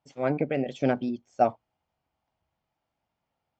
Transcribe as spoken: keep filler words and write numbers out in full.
Possiamo anche prenderci una pizza.